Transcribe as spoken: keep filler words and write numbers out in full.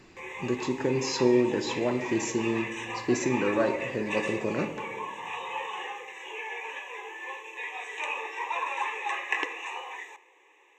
the chicken, so there's one facing facing the right hand bottom corner.